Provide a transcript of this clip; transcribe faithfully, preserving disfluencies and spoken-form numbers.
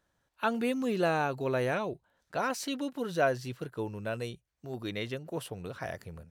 आं बे मैला गलायाव गासैबो बुरजा जिफोरखौ नुनानै मुगैनायजों गसंनो हायाखैमोन!